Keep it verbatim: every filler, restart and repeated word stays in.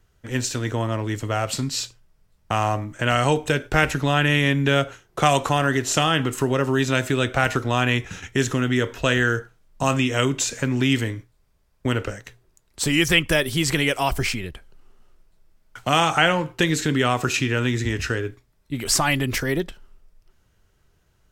instantly going on a leave of absence. Um, and I hope that Patrik Laine and uh, Kyle Connor get signed, but for whatever reason, I feel like Patrik Laine is going to be a player on the outs and leaving Winnipeg. So you think that he's going to get offer sheeted? Uh, I don't think it's going to be offer sheeted. I think he's going to get traded. You get signed and traded?